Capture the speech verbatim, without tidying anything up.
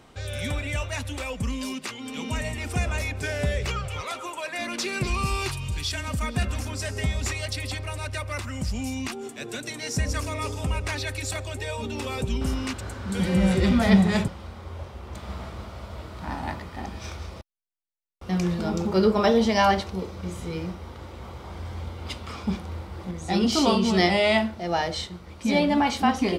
Yuri Alberto é o bruto, deu mole, ele vai lá e pei. Coloca o goleiro de luto, fecha analfabeto com zetenhozinho, atingir pra não até o próprio vulto. É tanta indecência, eu coloco uma tarja que isso é conteúdo adulto. Caraca, cara. Quando começa a chegar lá, tipo, esse... Tipo... É muito longo, né? É. Eu acho. Que é ainda mais fácil que